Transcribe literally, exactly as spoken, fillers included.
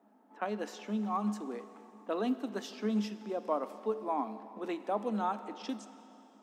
Tie the string onto it. The length of the string should be about a foot long. With a double knot, it should